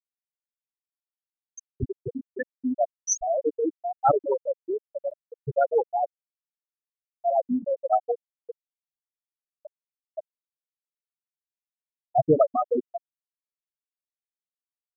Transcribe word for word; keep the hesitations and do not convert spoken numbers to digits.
I feel like my